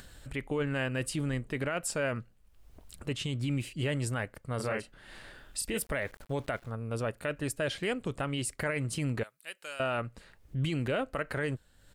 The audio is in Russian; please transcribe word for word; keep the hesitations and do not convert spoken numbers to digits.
прикольная нативная интеграция, точнее, геймиф... я не знаю, как это назвать. Спецпроект, вот так надо назвать. Когда ты листаешь ленту, там есть карантинго. Это бинго про карантин.